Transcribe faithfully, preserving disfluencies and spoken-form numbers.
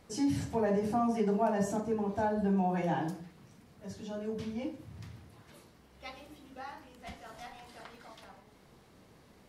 Pour la défense des droits à la santé mentale de Montréal. Est-ce que j'en ai oublié? Karine Philibert, des infirmières et infirmiers comptables.